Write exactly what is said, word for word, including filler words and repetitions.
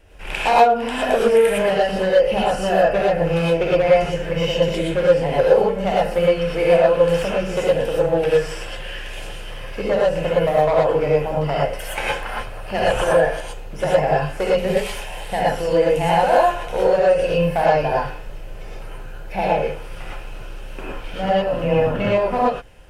Um, as a ruling member that Councillor Bevan would be granted permission to present at the Ordinary Council meeting to be held on the twenty-seventh of August two thousand twenty-one by audio contact. Councillor Zanger, seconded. Councillor Lee Howard, all those in favour? Carried. No, Neil, Neil,